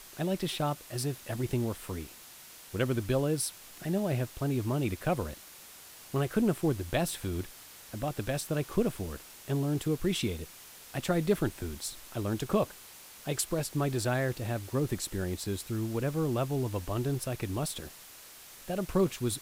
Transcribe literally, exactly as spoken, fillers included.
I like to shop as if everything were free. Whatever the bill is, I know I have plenty of money to cover it. When I couldn't afford the best food, I bought the best that I could afford and learned to appreciate it. I tried different foods. I learned to cook. I expressed my desire to have growth experiences through whatever level of abundance I could muster. That approach was